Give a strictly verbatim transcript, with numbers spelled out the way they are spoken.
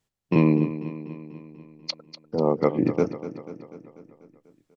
Mm, ho capito.